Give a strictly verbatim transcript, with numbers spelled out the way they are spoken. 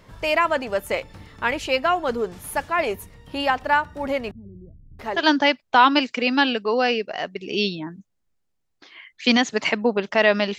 तेरावा दिवस आहे आणि शेगावमधून सकाळीच ही यात्रा पुढे निघालेली आहे. مثلا طيب طعم الكريمة اللي جوه يبقى بالايه يعني؟ في ناس بتحبه بالكراميل